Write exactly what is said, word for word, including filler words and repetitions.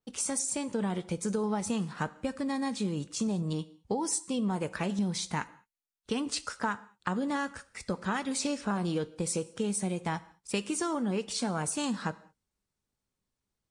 テキサスセントラル鉄道はせんはっぴゃくななじゅういちねんにオースティンまで開業した。建築家、アブナー・クックとカール・シェーファーによって設計された石造の駅舎はせんはっぴゃく